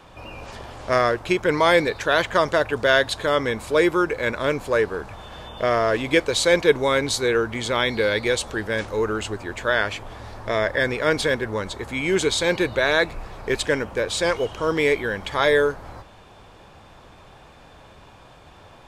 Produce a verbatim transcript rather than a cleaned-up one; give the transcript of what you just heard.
Uh, keep in mind that trash compactor bags come in flavored and unflavored. Uh, you get the scented ones that are designed to, I guess, prevent odors with your trash, uh, and the unscented ones. If you use a scented bag, it's gonna, that scent will permeate your entire